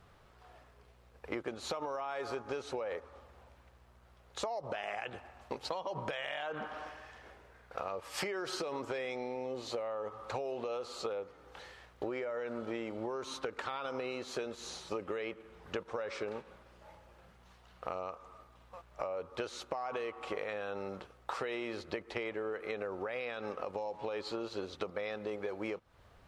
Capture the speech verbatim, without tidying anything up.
You can summarize it this way. It's all bad. It's all bad. Uh, fearsome things are told us that we are in the worst economy since the Great Depression. Uh, a despotic and crazed dictator in Iran, of all places, is demanding that we